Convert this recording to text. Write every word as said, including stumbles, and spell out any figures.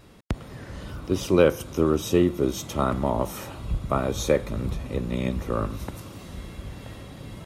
This left the receiver's time off by a second in the interim.